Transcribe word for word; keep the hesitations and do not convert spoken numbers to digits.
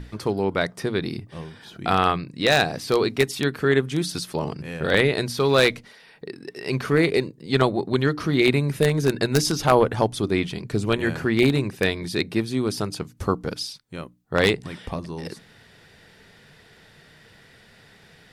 frontal lobe activity. Oh, sweet. Um, yeah, so it gets your creative juices flowing, yeah. right? And so like, and create, and you know, when you're creating things, and, and this is how it helps with aging, because when yeah. you're creating things, it gives you a sense of purpose. Yep. Right? Like puzzles. It,